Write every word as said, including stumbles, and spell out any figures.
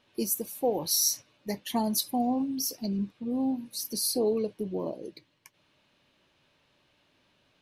is the force that transforms and improves the soul of the world.